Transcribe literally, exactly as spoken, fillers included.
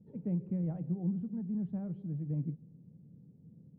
Ik denk, uh, ja, ik doe onderzoek naar dinosaurussen, dus ik denk, ik